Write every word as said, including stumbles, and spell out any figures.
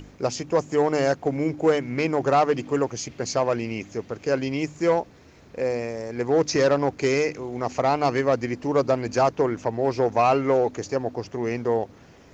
la situazione è comunque meno grave di quello che si pensava all'inizio, perché all'inizio eh, le voci erano che una frana aveva addirittura danneggiato il famoso vallo che stiamo costruendo